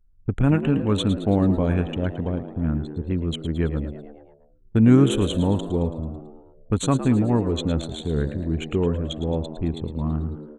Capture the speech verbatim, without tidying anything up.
The penitent was informed by his Jacobite friends that he was forgiven. The news was most welcome, but something more was necessary to restore his lost peace of mind.